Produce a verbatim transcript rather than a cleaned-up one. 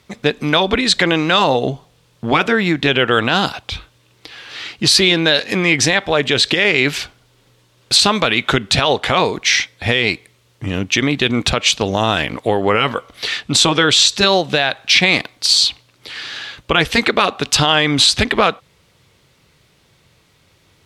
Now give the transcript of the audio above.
that nobody's going to know whether you did it or not. You see, in the in the example I just gave, somebody could tell Coach, hey, you know, Jimmy didn't touch the line or whatever. And so there's still that chance. But I think about the times, think about